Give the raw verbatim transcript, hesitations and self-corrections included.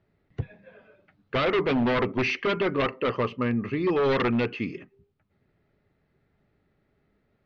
Gair o gyngor, gwisga dy got achos mae'n rhy oer yn y tŷ.